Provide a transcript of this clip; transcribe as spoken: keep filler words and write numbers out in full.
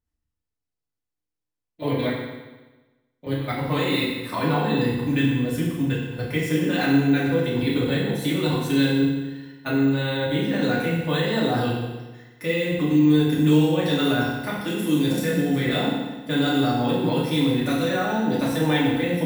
Ôi mà ôi bạn Huế thì khỏi nói là cung đình, mà xứ cung đình là cái xứ đó, anh anh có tìm hiểu về Huế một xíu. Là hồi xưa anh anh ờ, biết á, là cái Huế á là cái cung ờ, kinh đô ấy, cho nên là khắp tứ phương người ta sẽ mua về đó. Cho nên là mỗi mỗi khi mà người ta tới đó, người ta sẽ mang một cái